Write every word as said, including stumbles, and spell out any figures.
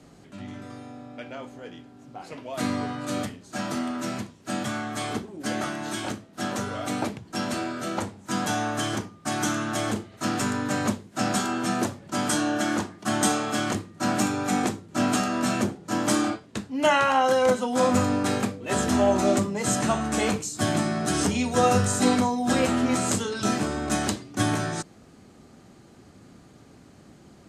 And now Freddie, some wise words, please. Ooh, yeah. All right. Now there's a woman, let's call her Miss Cupcakes. She works in a wicked saloon.